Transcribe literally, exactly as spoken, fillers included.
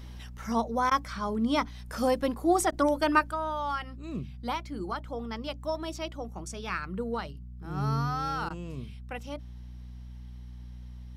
เพราะว่าเขาเนี่ยเคยเป็นคู่ศัตรูกันมาก่อนและถือว่าธงนั้นเนี่ยก็ไม่ใช่ธงของสยามด้วยประเทศ